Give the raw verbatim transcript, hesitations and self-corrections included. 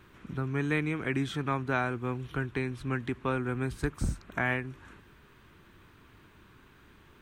The Millennium Edition of the album contains multiple remixes and